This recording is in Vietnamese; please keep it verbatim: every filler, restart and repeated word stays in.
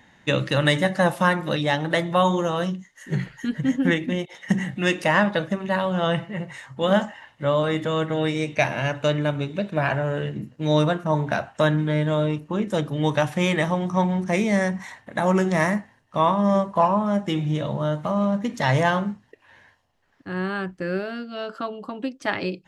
kiểu kiểu này chắc là fan của dạng đánh bầu rồi. Vì vì nuôi cá trong thêm rau rồi. Quá. Rồi rồi rồi cả tuần làm việc vất vả rồi, ngồi văn phòng cả tuần này, rồi cuối tuần cũng ngồi cà phê này, không không thấy à, đau lưng hả? Có có tìm hiểu, à, có thích chạy không? À, tớ ờ, không không thích chạy.